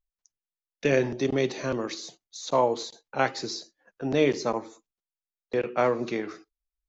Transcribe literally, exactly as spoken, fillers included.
Then they made hammers, saws, axes and nails out of their iron gear.